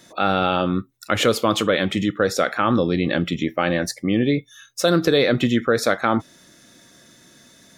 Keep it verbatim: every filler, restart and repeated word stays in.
Um, our show is sponsored by M T G Price dot com, the leading M T G finance community. Sign up today, M T G Price dot com.